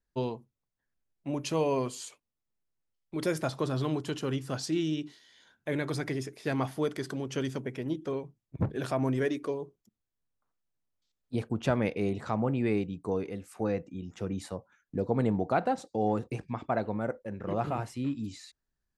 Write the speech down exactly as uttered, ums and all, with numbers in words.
muchos, muchas de estas cosas, ¿no? Mucho chorizo así. Hay una cosa que se, que se llama fuet, que es como un chorizo pequeñito. El jamón ibérico. Y escúchame, ¿el jamón ibérico, el fuet y el chorizo, lo comen en bocatas o es más para comer en Mm, rodajas mm. así y s-